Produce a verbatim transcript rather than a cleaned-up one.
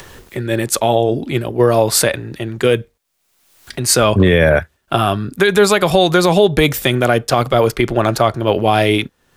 and then it's all, you know, we're all set and, and good. And so, yeah, um, there, there's like a whole, there's a whole big thing that I talk about with people when I'm talking about why